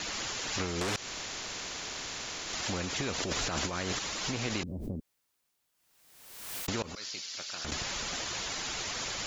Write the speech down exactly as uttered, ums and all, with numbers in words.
หรือเหมือนเชือกผูกสัตว์ไว้ไม่ให้ดินโยนไว้สิบประการ